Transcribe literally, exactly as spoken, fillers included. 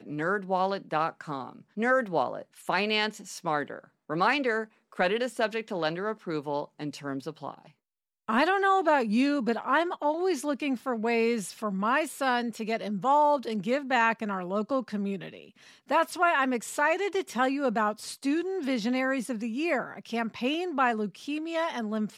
nerd wallet dot com. NerdWallet. Finance smarter. Reminder, credit is subject to lender approval and terms apply. I don't know about you, but I'm always looking for ways for my son to get involved and give back in our local community. That's why I'm excited to tell you about Student Visionaries of the Year, a campaign by Leukemia and Lymphoma